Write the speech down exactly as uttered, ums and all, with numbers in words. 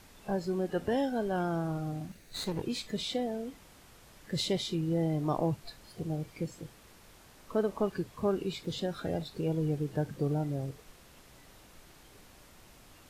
אז הוא מדבר על ה... שלאיש כשר קשה שיהיה מעות, זאת אומרת כסף. קודם כל, כי כל איש כשר חייב שתהיה לו ירידה גדולה מאוד.